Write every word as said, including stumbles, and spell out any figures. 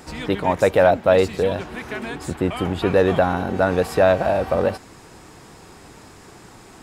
Tes contacts à la tête, euh, tu es obligé d'aller dans, dans le vestiaire euh, par la suite.